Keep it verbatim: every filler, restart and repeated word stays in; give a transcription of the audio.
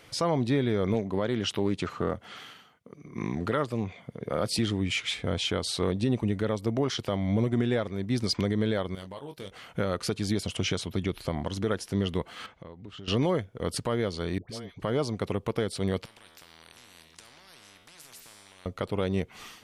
На самом деле, ну, говорили, что у этих граждан, отсиживающихся сейчас, денег у них гораздо больше, там многомиллиардный бизнес, многомиллиардные обороты. Кстати, известно, что сейчас вот идет там разбирательство между бывшей женой цеповяза и повязом, которые пытаются у нее, которые они